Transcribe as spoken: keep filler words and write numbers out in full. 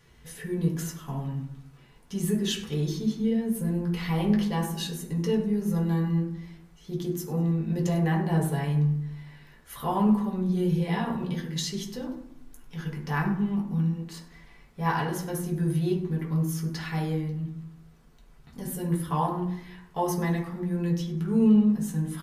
Phönixfrauen. Diese Gespräche hier sind kein klassisches Interview, sondern hier geht es um Miteinandersein. Frauen kommen hierher, um ihre Geschichte, ihre Gedanken und ja, alles, was sie bewegt, mit uns zu teilen. Es sind Frauen aus meiner Community Bloom, es sind